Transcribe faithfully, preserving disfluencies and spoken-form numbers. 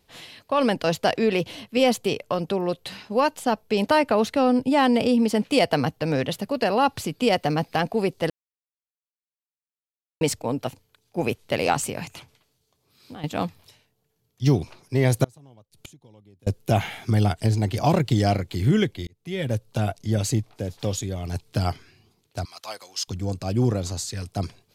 kolmetoista yli. Viesti on tullut WhatsAppiin. Taikausko on jäänne ihmisen tietämättömyydestä, kuten lapsi tietämättään kuvitteli, ihmiskunta kuvitteli asioita. Näin se on. Juu, niinhän sitä sanovat psykologit, että meillä ensinnäkin arkijärki hylkii tiedettä ja sitten tosiaan, että tämä taikausko juontaa juurensa sieltä